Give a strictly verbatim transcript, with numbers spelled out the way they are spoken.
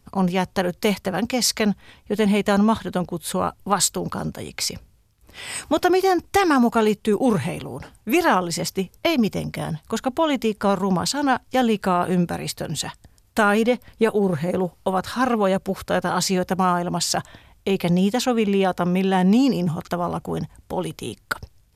on jättänyt tehtävän kesken, joten heitä on mahdoton kutsua vastuunkantajiksi. Mutta miten tämä muka liittyy urheiluun? Virallisesti ei mitenkään, koska politiikka on ruma sana ja likaa ympäristönsä. Taide ja urheilu ovat harvoja puhtaita asioita maailmassa, eikä niitä sovi liata millään niin inhottavalla kuin politiikka.